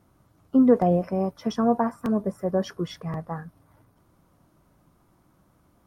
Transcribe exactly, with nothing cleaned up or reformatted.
این دو دقیقه چشامو بستم و به صداش گوش کردم.